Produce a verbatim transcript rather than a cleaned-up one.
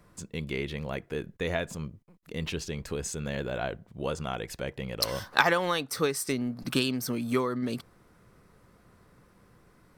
engaging. Like the, they had some interesting twists in there that I was not expecting at all. I don't like twists in games where you're making